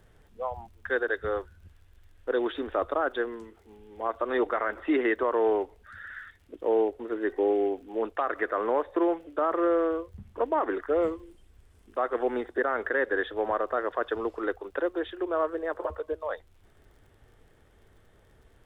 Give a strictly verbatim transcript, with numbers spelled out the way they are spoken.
Eu am încredere că reușim să atragem. Asta nu e o garanție, e doar o, o cum să zic, o, un target al nostru, dar probabil că dacă vom inspira încredere și vom arăta că facem lucrurile cum trebuie și lumea va veni aproape de noi.